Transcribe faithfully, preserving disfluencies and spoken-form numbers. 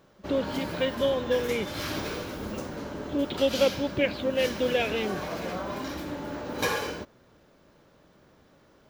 Aussi présent dans les autres drapeaux personnels de la reine.